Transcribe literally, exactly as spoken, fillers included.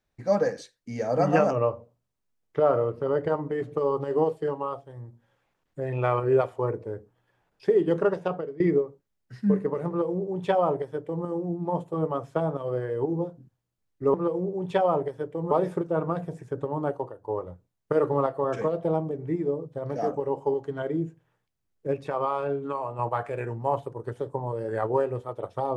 Licores. Y ahora Y ya nada. no lo. Claro, se ve que han visto negocio más en, en la bebida fuerte. Sí, yo creo que se ha perdido, porque por ejemplo, un, un chaval que se tome un mosto de manzana o de uva, lo- lo- un, un chaval que se tome va a disfrutar más que si se toma una Coca-Cola. Pero como la Sí, Coca-Cola te la han vendido, te la han metido claro. por ojo, boca y nariz, el chaval no, no va a querer un mosto porque eso es como de, de abuelos atrasados.